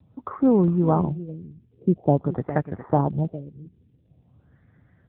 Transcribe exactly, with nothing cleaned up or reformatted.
How cruel you are, he said with a touch of sadness.